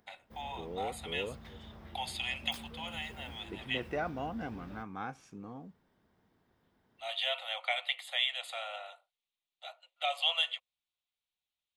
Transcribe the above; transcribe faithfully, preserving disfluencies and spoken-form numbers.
Pô, boa, massa boa. mesmo. Construindo teu futuro aí, né, mano? Tem que meter a mão, né, mano? Na massa, senão... Não adianta, né? O cara tem que sair dessa... Da, da zona de